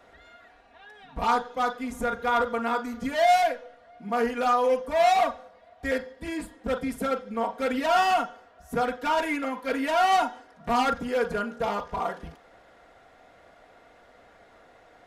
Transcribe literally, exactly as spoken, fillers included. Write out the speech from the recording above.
भाजपा की सरकार बना दीजिए, महिलाओं को तैंतीस प्रतिशत नौकरियां, सरकारी नौकरियां भारतीय जनता पार्टी